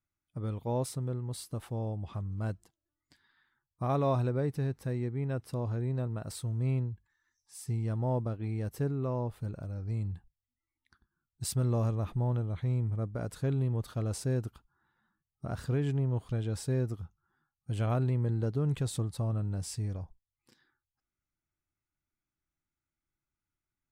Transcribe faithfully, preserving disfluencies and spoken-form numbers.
أبي القاسم المصطفى محمد وعلى أهل بيته الطيبين الطاهرين المعصومين سيما بقية الله في الأرضين. بسم الله الرحمن الرحيم. رب أدخلني مدخل صدق وأخرجني مخرج صدق واجعلني من لدنك سلطانا نصيرا.